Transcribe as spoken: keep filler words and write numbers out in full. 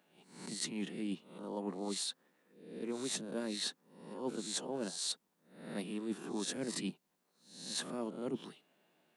continued he, in a lowered voice. "In recent days, the health of His Holiness, may he live through eternity, has failed notably.